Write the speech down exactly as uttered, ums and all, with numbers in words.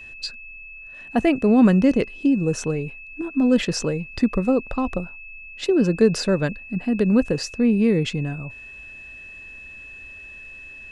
I think the woman did it heedlessly, not maliciously, to provoke Papa. She was a good servant, and had been with us three years, you know.